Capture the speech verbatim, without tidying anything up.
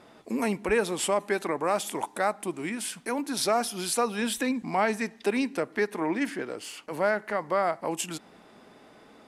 Uma empresa só, a Petrobras, trocar tudo isso é um desastre. Os Estados Unidos têm mais de trinta petrolíferas. Vai acabar a utilização.